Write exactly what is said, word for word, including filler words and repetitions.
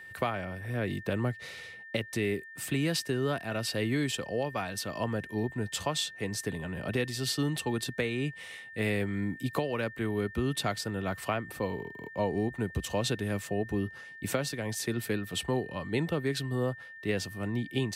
akvarier her i Danmark, at øh, flere steder er der seriøse overvejelser om at åbne trods henstillingerne, og det har de så siden trukket tilbage. Øhm, I går der blev bødetaksterne lagt frem for at åbne på trods af det her forbud. I førstegangstilfælde for små og mindre virksomheder, det er altså fra en